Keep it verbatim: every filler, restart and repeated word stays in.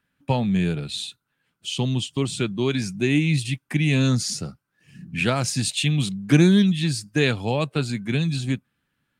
Palmeiras. Somos torcedores desde criança. Já assistimos grandes derrotas e grandes vitórias